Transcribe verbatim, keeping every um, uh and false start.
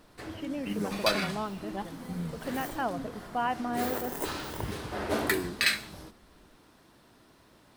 She knew she must have come a long distance, but could not tell if it was five miles or